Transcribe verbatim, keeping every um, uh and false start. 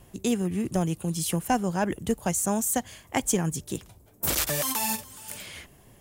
évolue dans les conditions favorables de croissance, a-t-il indiqué.